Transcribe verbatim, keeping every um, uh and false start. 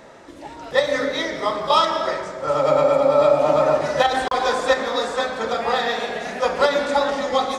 Then your eardrum vibrates. Uh, that's why the signal is sent to the brain. The brain tells you what you